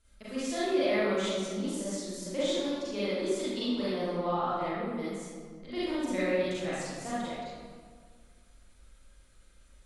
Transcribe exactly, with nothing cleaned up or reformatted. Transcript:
If we study the air motions in these systems sufficiently to get at least an inkling of the law of their movements, it becomes a very interesting subject.